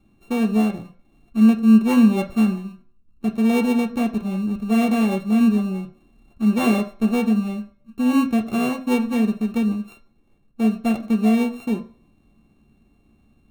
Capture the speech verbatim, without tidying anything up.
Phil read it, and looking grimly upon me, but the lady looked up at him with wide eyes wonderingly, and Wallace, beholding her, deemed that all he had heard of her goodness was but the very truth.